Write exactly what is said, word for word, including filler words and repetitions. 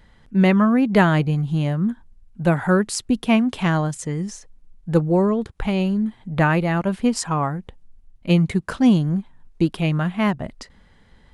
Memory died in him, the hurts became calluses, the world pain died out of his heart, and to cling became a habit.